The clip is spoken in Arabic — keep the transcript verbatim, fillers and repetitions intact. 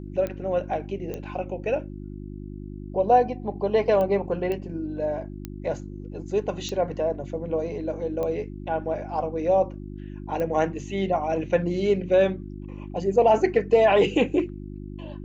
لدرجه ان هو اكيد يتحركوا كده. والله جيت من الكليه كده وانا جاي من الكليه الزيطه في الشارع بتاعنا، فاهم اللي هو ايه اللي هو ايه يعني عربيات على مهندسين على الفنيين، فاهم، عشان يصلح السلك بتاعي